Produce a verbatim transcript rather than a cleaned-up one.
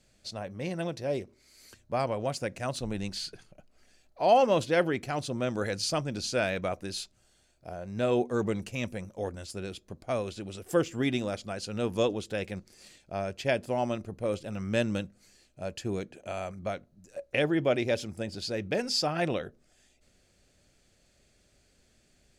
tonight. Man, I'm going to tell you, Bob, I watched that council meeting. Almost every council member had something to say about this uh, no urban camping ordinance that is proposed. It was a first reading last night, so no vote was taken. Uh, Chad Thalman proposed an amendment uh, to it, um, but everybody has some things to say. Ben Seidler